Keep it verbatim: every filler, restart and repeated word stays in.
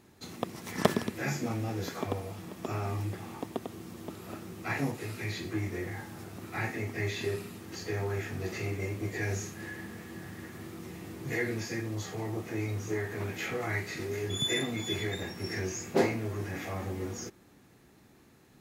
That's my mother's call. Um, I don't think they should be there. I think they should stay away from the T V because they're going to say the most horrible things. They're going to try to, and they don't need to hear that because they know who their father was.